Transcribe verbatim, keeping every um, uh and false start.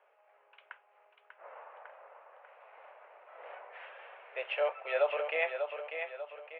De hecho, cuidado porque, cuidado porque, cuidado porque.